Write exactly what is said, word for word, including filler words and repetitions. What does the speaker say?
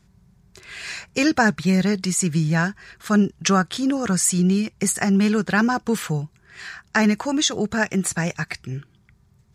Il Barbiere di Sevilla von Gioachino Rossini ist ein Melodrama buffo, eine komische Oper in zwei Akten.